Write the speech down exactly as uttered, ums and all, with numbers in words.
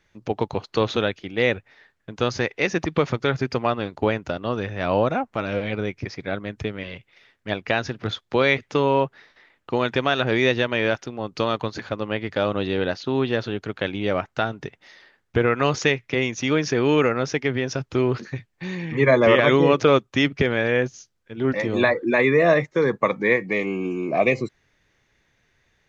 un poco costoso el alquiler. Entonces, ese tipo de factores estoy tomando en cuenta, ¿no? Desde ahora para ver de que si realmente me, me alcanza el presupuesto. Con el tema de las bebidas ya me ayudaste un montón aconsejándome que cada uno lleve la suya, eso yo creo que alivia bastante. Pero no sé, Kane, sigo inseguro, no sé qué piensas tú. Mira, la ¿Qué, verdad algún que otro tip que me des? El eh, la, último. la idea de este de, par- de- del área